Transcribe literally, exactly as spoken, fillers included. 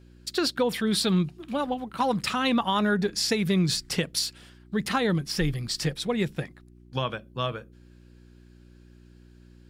let's just go through some, well, what we'll call them time-honored savings tips, retirement savings tips. What do you think? Love it. Love it.